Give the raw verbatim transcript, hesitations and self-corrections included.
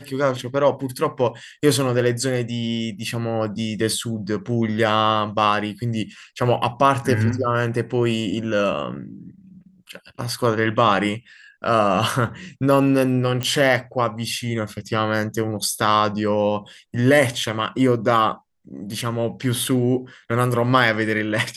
calcio, però purtroppo io sono delle zone di, diciamo, di, del sud, Puglia, Bari, quindi, diciamo, a parte Mhm. effettivamente poi il, um, cioè, la squadra del Bari, uh, non, non c'è qua vicino effettivamente uno stadio, il Lecce, ma io da, diciamo, più su non andrò mai a vedere il Lecce.